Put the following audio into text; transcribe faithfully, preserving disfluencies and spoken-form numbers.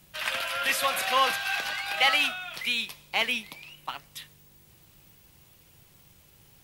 This one's called Nelly the Elephant.